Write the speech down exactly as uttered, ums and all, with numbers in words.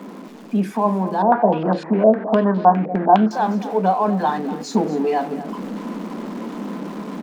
Die Formulare hierfür können beim Finanzamt oder online bezogen werden.